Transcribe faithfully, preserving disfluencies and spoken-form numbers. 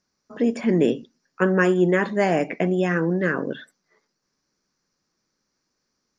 bryd hynny, ond mae un ar ddeg yn iawn nawr.